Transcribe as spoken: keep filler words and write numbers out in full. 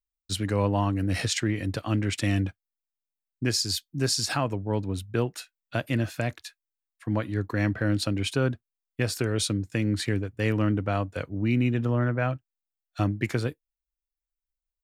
as we go along in the history, and to understand this is this is how the world was built, uh, in effect, from what your grandparents understood. Yes, there are some things here that they learned about that we needed to learn about, um, because I,